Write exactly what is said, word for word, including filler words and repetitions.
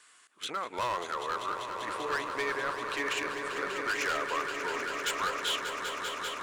It was not long, however, before he made application for another job on the Pony Express.